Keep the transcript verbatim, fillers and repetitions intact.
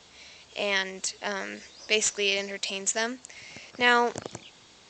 and um, basically it entertains them. Now,